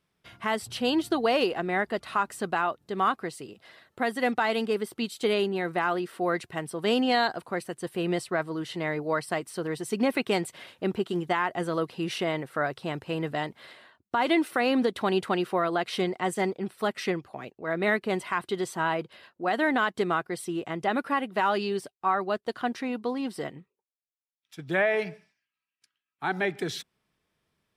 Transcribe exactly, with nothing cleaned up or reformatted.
has changed the way America talks about democracy. President Biden gave a speech today near Valley Forge, Pennsylvania. Of course, that's a famous Revolutionary War site, so there's a significance in picking that as a location for a campaign event. Biden framed the twenty twenty-four election as an inflection point where Americans have to decide whether or not democracy and democratic values are what the country believes in. Today, I make this